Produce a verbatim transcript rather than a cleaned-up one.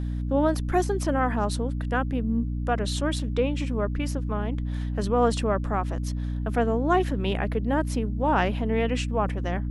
The woman's presence in our household could not be but a source of danger to our peace of mind, as well as to our profits, and for the life of me I could not see why Henrietta should want her there.